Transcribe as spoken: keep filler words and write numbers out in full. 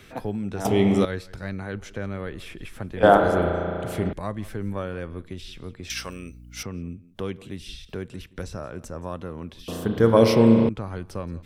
kommen. Deswegen sage ich dreieinhalb Sterne, weil ich, ich fand den ja. also für einen Barbie-Film war der wirklich, wirklich schon, schon deutlich, deutlich besser als erwartet und ich finde, der war schon unterhaltsam.